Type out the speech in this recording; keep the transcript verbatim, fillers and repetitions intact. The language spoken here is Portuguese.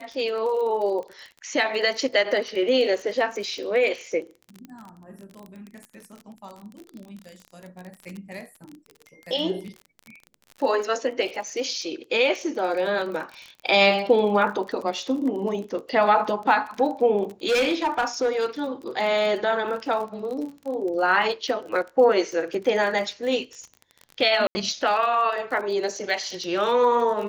que o Se a Vida Te Der Tangerina, você já assistiu esse? Não, mas eu tô vendo que as pessoas estão falando muito. A história parece ser interessante. Eu tô querendo Em- assistir. Pois você tem que assistir. Esse dorama é com um ator que eu gosto muito, que é o ator Park Bo-gum. E ele já passou em outro é, dorama que é o Moonlight, alguma coisa, que tem na Netflix, que é uma história com a menina se veste de homem.